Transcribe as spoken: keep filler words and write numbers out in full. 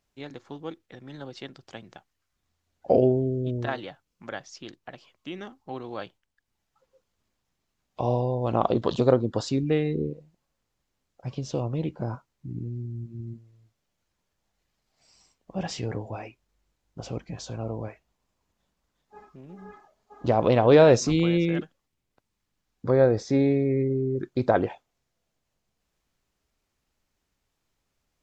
Mundial de Fútbol en mil novecientos treinta? Oh, Italia, Brasil, Argentina, Uruguay. oh, no, impo- yo creo que imposible aquí en Sudamérica. Mm, ahora sí Uruguay. No sé por qué me suena Uruguay. Mm, Ya, mira, voy a no puede decir, ser. voy a decir Italia.